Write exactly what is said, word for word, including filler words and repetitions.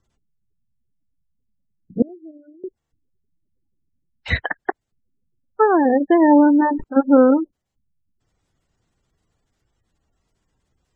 Uhum. Ah, é dela, né? Aham.